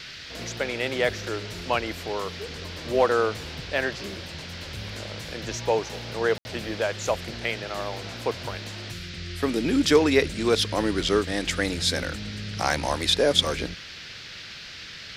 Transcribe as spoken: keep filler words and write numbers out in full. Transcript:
Spending any extra money for water, energy, uh, and disposal. And we're able to do that self-contained in our own footprint. From the new Joliet U S Army Reserve and Training Center, I'm Army Staff Sergeant